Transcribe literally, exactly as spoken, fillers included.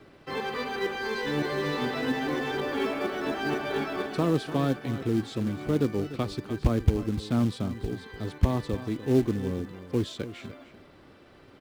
Taurus five includes some incredible classical pipe organ sound samples as part of the Organ World voice section.